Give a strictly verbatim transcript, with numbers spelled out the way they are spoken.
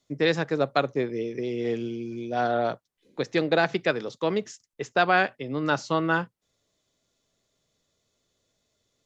interesa, que es la parte de, de la cuestión gráfica de los cómics, estaba en una zona